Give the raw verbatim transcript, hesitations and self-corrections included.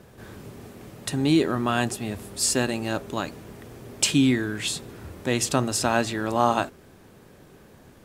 To me, it reminds me of setting up like tiers based on the size of your lot.